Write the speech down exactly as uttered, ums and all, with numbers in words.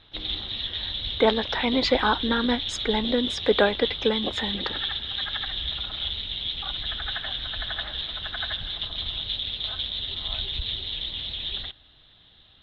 Der lateinische Artname "splendens" bedeutet glänzend.